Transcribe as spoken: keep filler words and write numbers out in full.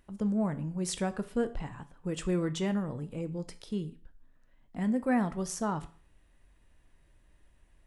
of the morning we struck a footpath which we were generally able to keep, and the ground was soft